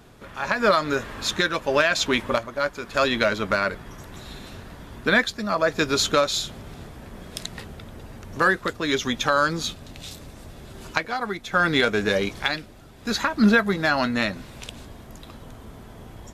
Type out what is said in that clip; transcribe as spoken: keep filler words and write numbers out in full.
I had it on the schedule for last week, but I forgot to tell you guys about it. The next thing I'd like to discuss very quickly is returns. I got a return the other day, and this happens every now and then.